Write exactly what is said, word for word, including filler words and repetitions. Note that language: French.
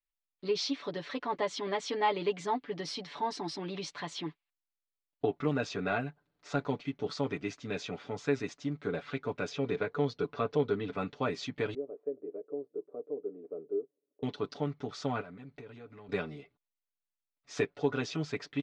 Les chiffres de fréquentation nationale et l'exemple de Sud-France en sont l'illustration. Au plan national, cinquante-huit pour cent des destinations françaises estiment que la fréquentation des vacances de printemps deux mille vingt-trois est supérieure à celle des vacances de printemps deux mille vingt-deux, contre trente pour cent à la même période l'an dernier. Cette progression s'explique